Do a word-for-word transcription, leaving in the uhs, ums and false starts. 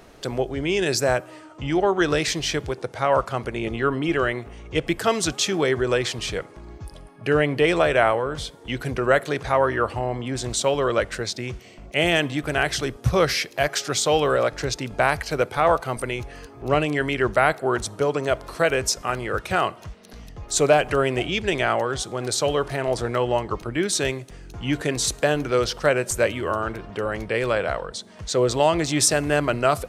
And what we mean is that your relationship with the power company and your metering, it becomes a two-way relationship. During daylight hours, you can directly power your home using solar electricity, and you can actually push extra solar electricity back to the power company, running your meter backwards, building up credits on your account. So that during the evening hours, when the solar panels are no longer producing, you can spend those credits that you earned during daylight hours. So as long as you send them enough